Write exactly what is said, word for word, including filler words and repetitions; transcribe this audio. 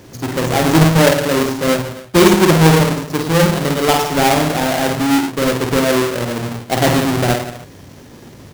It's because I was in third place for basically the whole competition, and in the last round I, I beat the, the girl um, ahead of me by